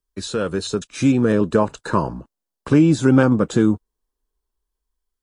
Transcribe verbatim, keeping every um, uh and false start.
service at gmail dot com. Please remember to